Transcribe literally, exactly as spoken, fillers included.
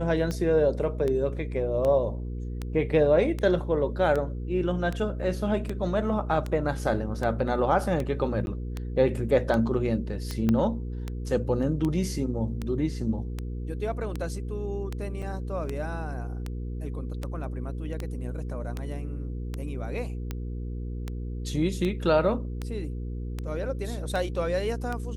hayan sido de otro pedido que quedó, que quedó ahí, te los colocaron. Y los nachos, esos hay que comerlos apenas salen, o sea, apenas los hacen hay que comerlos, que, que están crujientes. Si no, se ponen durísimos, durísimos. Yo te iba a preguntar si tú tenías todavía el contacto con la prima tuya que tenía el restaurante allá en, en Ibagué. Sí, sí, claro. Sí, todavía lo tienes, o sea, y todavía ella está